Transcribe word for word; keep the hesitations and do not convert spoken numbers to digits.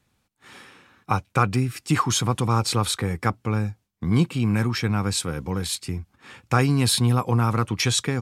A tady v tichu svatováclavské kaple, nikým nerušena ve své bolesti, tajně snila o návratu českého